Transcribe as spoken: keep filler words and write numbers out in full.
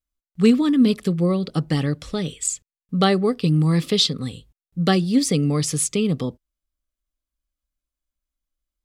We want to make the world a better place by working more efficiently, by using more sustainable